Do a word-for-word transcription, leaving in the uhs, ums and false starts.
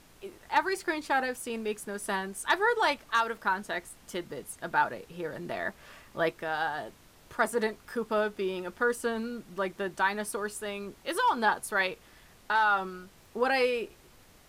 every screenshot I've seen makes no sense. I've heard, like, out-of-context tidbits about it here and there. Like, uh, President Koopa being a person, like, the dinosaurs thing is all nuts, right? Um, what I